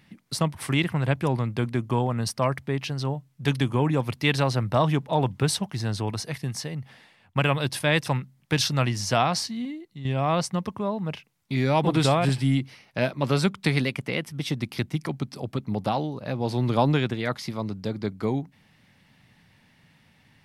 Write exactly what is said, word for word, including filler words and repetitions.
snap ik volledig, want daar heb je al een DuckDuckGo en een Startpage en zo. DuckDuckGo die adverteert zelfs in België op alle bushokjes en zo. Dat is echt insane. Maar dan het feit van personalisatie, ja, snap ik wel, maar... Ja, maar, dus, dus die, uh, maar dat is ook tegelijkertijd een beetje de kritiek op het, op het model. Hè, was onder andere de reactie van de DuckDuckGo.